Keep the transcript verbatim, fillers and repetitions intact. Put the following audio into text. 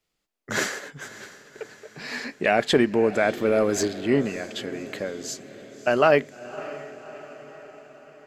Yeah, I actually bought that when I was in uni, actually, because I like